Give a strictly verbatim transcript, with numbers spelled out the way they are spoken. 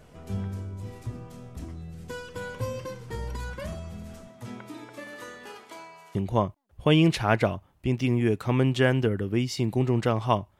情况，欢迎查找并订阅 Common Gender 的微信公众账号，